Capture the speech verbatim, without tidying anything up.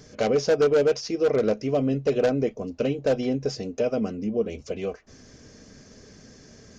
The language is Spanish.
La cabeza debe haber sido relativamente grande con treinta dientes en cada mandíbula inferior.